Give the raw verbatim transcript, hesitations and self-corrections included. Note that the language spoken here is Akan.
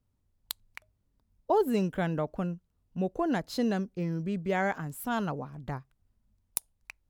Odzi nkran dɔkon, moko na kyenam enwibir biara ansa na wada.